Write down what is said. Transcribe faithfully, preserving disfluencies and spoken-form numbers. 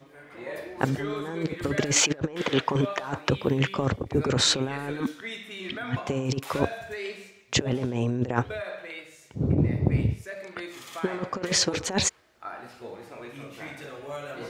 abbandonando progressivamente il contatto con il corpo più grossolano, materico, cioè le membra. Non occorre sforzarsi.